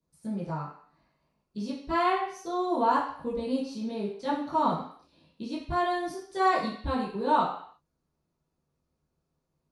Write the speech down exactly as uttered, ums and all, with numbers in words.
맞습니다. 이십팔 so what 골뱅이 지메일 닷 컴 이십팔은 숫자 이십팔이고요.